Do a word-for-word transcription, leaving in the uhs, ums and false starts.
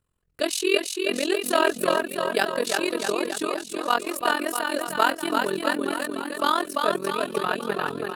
کٔشیٖر مِلژار دۄہ یا کٔشیٖر دۄہ چھُ پاکِستانس کِس باقین مُلکن منٛز پانٛژھ فروری یِوان مناونہٕ۔